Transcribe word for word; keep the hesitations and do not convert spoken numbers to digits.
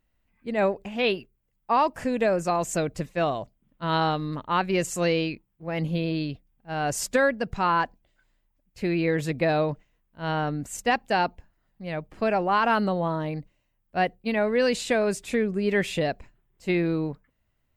You know, hey, all kudos also to Phil. Um, obviously, when he uh, stirred the pot two years ago, um, stepped up, you know, put a lot on the line, but, you know, really shows true leadership to